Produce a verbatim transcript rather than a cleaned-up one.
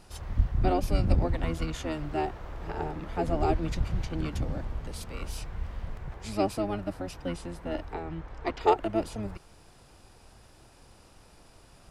but also the organization that um, has allowed me to continue to work with this space. This is also one of the first places that um, I taught about some of the